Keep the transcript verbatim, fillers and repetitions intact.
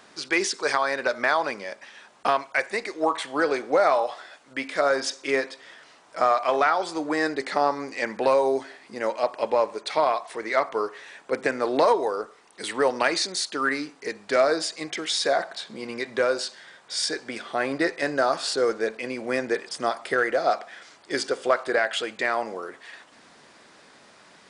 This is basically how I ended up mounting it. Um, I think it works really well because it uh, allows the wind to come and blow, you know, up above the top for the upper, but then the lower is real nice and sturdy. It does intersect, meaning it does sit behind it enough so that any wind that it's not carried up is deflected actually downward.